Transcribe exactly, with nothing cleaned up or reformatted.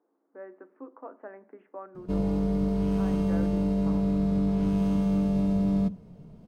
There is a food court selling fishball noodles behind Geraldine's house.